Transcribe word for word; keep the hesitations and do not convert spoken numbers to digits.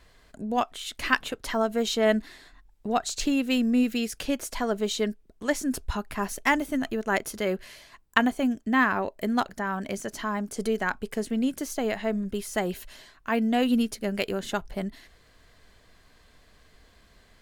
watch catch-up television, watch T V, movies, kids television, listen to podcasts, anything that you would like to do. And I think now in lockdown is the time to do that, because we need to stay at home and be safe. I know you need to go and get your shopping.